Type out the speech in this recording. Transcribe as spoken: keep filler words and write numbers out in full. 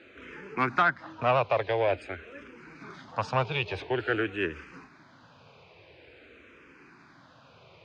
Вот так надо торговаться. Посмотрите, сколько людей.